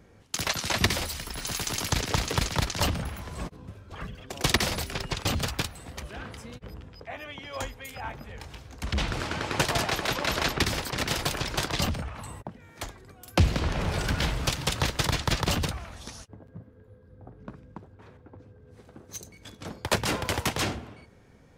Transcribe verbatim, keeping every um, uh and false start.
Enemy U A V active.